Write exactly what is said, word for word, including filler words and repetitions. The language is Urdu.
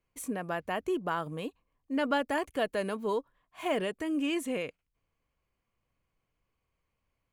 اس نباتاتی باغ میں نباتات کا تنوع حیرت انگیز ہے!